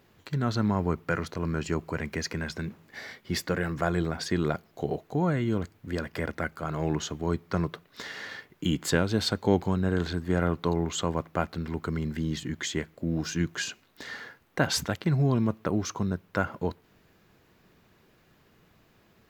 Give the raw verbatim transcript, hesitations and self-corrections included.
Asemaa voi perustella myös joukkueiden keskinäisten historian välillä, sillä K K ei ole vielä kertaakaan Oulussa voittanut. Itse asiassa K K:n edelliset vierailut Oulussa ovat päättyneet lukemiin viisi yksi ja kuusi yksi. Tästäkin huolimatta uskon, että ot-